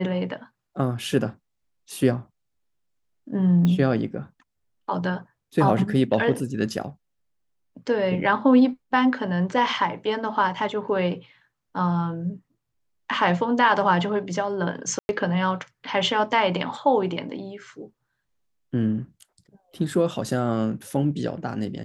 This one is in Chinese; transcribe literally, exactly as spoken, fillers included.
类的。嗯，是的，需要，嗯，需要一个，好的，最好是可以保护自己的脚。对，然后一般可能在海边的话，它就会，嗯，海风大的话就会比较冷，所以可能要还是要带一点厚一点的衣服。嗯，听说好像风比较大那边，